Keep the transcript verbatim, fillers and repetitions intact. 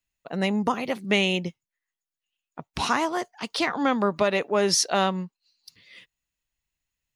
and they might have made a pilot. I can't remember, but it was, um,